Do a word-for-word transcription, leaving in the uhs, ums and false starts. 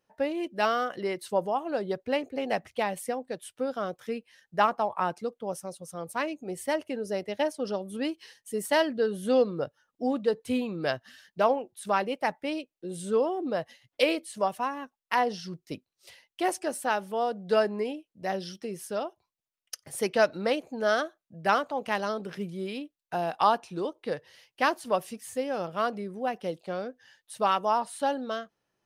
dans les, tu vas voir, là, il y a plein, plein d'applications que tu peux rentrer dans ton Outlook trois cent soixante-cinq, mais celle qui nous intéresse aujourd'hui, c'est celle de Zoom ou de Teams. Donc, tu vas aller taper Zoom et tu vas faire « Ajouter ». Qu'est-ce que ça va donner d'ajouter ça? C'est que maintenant, dans ton calendrier euh, Outlook, quand tu vas fixer un rendez-vous à quelqu'un, tu vas avoir seulement